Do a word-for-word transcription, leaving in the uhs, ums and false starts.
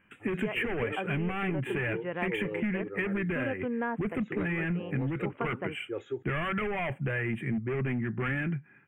It's a choice, a mindset, executed every day with a plan and with a purpose. There are no off days in building your brand.